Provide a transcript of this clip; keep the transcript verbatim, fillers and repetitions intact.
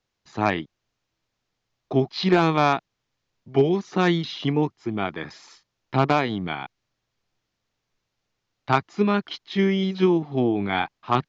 さい。こちらは防災下妻です。ただいま竜巻注意情報が発